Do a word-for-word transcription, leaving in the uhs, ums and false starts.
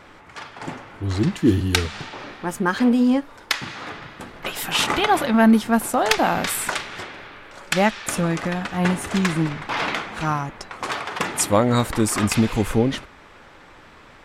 Wo sind wir hier? Was machen die hier? Ich verstehe das immer nicht. Was soll das? Werkzeuge eines Riesen. Rat. Zwanghaftes ins Mikrofon.